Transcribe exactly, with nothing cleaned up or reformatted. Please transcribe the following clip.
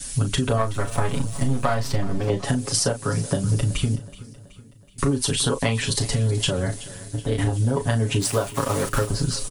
When two dogs are fighting, any bystander may attempt to separate them with impunity. Brutes are so anxious to tear each other that they have no energies left for other purposes.